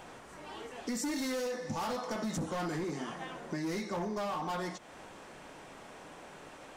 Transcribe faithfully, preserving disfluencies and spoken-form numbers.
इसीलिए भारत कभी झुका नहीं है। मैं यही कहूँगा हमारे